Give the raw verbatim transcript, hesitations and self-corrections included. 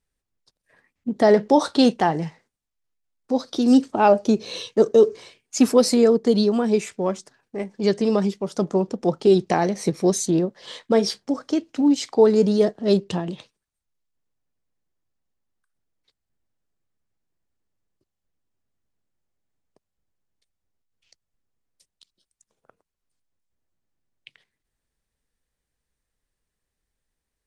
Itália, por que Itália? Por que me fala que eu, eu- se fosse eu, teria uma resposta, né? Já tenho uma resposta pronta, por que Itália, se fosse eu. Mas por que tu escolheria a Itália?